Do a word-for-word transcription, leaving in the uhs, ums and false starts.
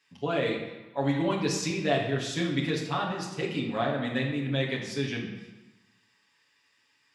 play. Are we going to see that here soon? Because time is ticking, right? I mean, they need to make a decision